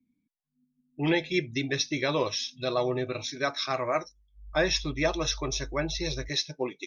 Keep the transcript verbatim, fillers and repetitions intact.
Un equip d'investigadors de la Universitat Harvard ha estudiat les conseqüències d'aquesta política.